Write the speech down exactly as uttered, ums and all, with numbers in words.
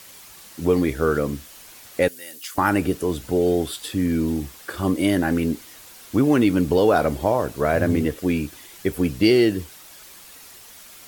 when we herd them, and then trying to get those bulls to come in. I mean, we wouldn't even blow at them hard, right? Mm-hmm. I mean, if we if we did